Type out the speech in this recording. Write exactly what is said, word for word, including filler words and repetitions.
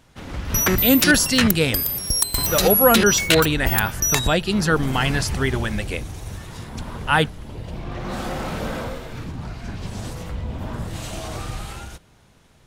Interesting game. The over-under's forty and a half. The Vikings are minus three to win the game. I...